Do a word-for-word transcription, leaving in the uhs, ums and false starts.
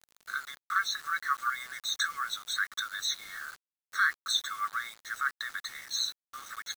An impressive recovery in its tourism sector this year, thanks to a range of activities, of which